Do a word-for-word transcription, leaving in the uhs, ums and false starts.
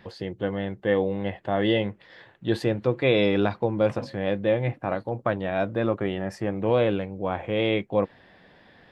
o simplemente un está bien. Yo siento que las conversaciones deben estar acompañadas de lo que viene siendo el lenguaje corporal